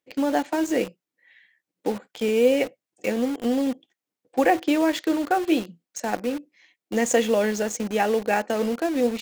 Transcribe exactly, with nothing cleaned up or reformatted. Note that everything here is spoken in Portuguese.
Tem que mandar fazer, porque eu não não por aqui eu acho que eu nunca vi, sabe. Nessas lojas, assim, de alugar, tal, eu nunca vi um